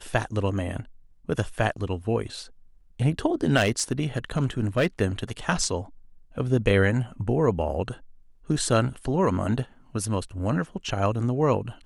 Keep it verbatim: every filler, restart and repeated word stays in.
fat little man with a fat little voice, and he told the knights that he had come to invite them to the castle of the Baron Boribald, whose son Florimund was the most wonderful child in the world.